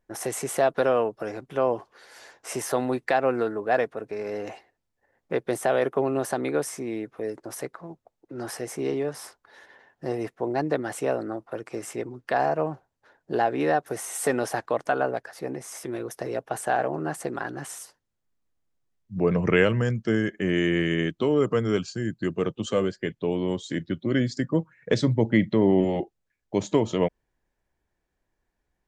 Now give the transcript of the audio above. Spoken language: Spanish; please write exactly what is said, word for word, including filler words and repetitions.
No sé si sea, pero por ejemplo, si son muy caros los lugares, porque he pensado ir con unos amigos y pues no sé cómo- no sé si ellos eh, dispongan demasiado, ¿no? Porque si es muy caro la vida, pues se nos acortan las vacaciones y me gustaría pasar unas semanas. Bueno, realmente eh, todo depende del sitio, pero tú sabes que todo sitio turístico es un poquito costoso.